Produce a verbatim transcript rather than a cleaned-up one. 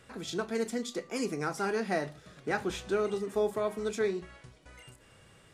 She's not paying attention to anything outside her head. The apple still doesn't fall far from the tree.